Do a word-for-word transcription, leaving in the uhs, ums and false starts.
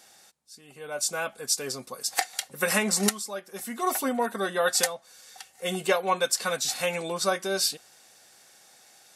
See, you hear that snap? It stays in place. If it hangs loose like, if you go to a flea market or a yard sale and you get one that's kind of just hanging loose like this,